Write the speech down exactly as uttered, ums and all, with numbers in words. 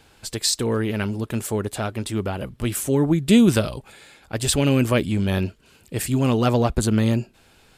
story, and I'm looking forward to talking to you about it. Before we do, though, I just want to invite you, men, if you want to level up as a man,